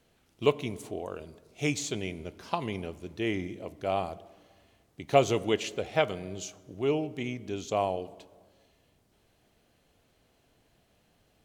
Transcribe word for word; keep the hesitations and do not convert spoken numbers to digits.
looking for and hastening the coming of the day of God, because of which the heavens will be dissolved